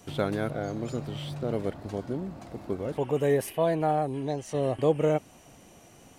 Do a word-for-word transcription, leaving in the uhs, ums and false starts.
E, można też na rowerku wodnym popływać. Pogoda jest fajna, mięso dobre.